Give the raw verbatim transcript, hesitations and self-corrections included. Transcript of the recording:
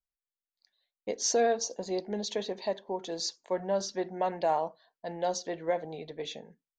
It serves as the administrative headquarters for Nuzvid Mandal and Nuzvid Revenue Division.